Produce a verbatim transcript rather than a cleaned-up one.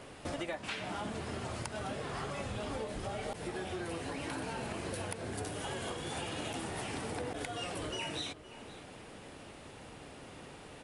किती काय